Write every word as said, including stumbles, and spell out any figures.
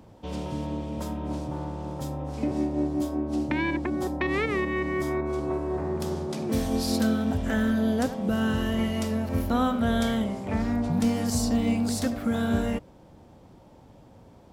Some alibi for my missing surprise.